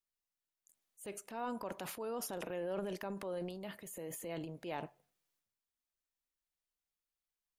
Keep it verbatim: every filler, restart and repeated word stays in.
Se excavan cortafuegos alrededor del campo de minas que se desea limpiar.